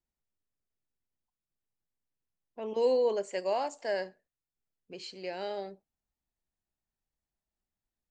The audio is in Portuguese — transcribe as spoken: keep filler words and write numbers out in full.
Ô, Lula, você gosta? Mexilhão.